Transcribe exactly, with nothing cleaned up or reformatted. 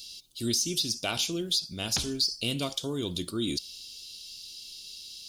He received his bachelor's, master's, and doctoral degrees.